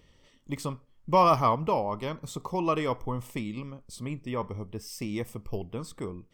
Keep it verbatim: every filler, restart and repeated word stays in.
liksom, bara häromdagen så kollade jag på en film som inte jag behövde se för poddens skull.